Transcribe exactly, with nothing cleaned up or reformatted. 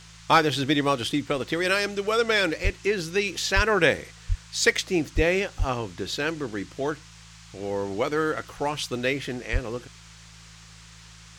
Hi, this is meteorologist Steve Pelletieri, and I am the weatherman. It is the Saturday, sixteenth day of December report for weather across the nation, and a look at